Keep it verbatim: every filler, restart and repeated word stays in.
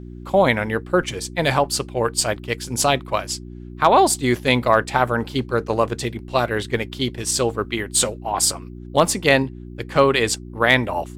coin on your purchase and to help support sidekicks and side quests. How else do you think our tavern keeper at the Levitating Platter is going to keep his silver beard so awesome? Once again, the code is Randolph,